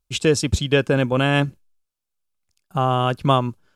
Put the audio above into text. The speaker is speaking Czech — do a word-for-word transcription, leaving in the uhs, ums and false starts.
Pište, jestli přijdete nebo ne. A ať mám